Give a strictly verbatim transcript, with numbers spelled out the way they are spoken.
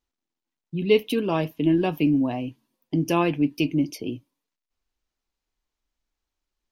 You lived your life in a loving way and died with dignity.